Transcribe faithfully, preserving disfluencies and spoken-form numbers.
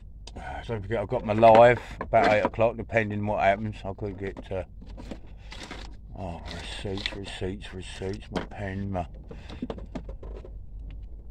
don't forget I've got my live about eight o'clock, depending what happens. I could get uh, oh receipts, receipts, receipts, my pen, my